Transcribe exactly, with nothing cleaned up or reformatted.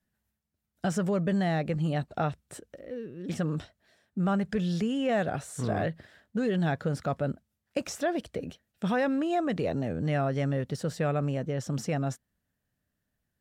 Alltså vår benägenhet att liksom manipuleras mm. där, då är den här kunskapen extra viktig. För har jag med mig det nu när jag ger mig ut i sociala medier som senast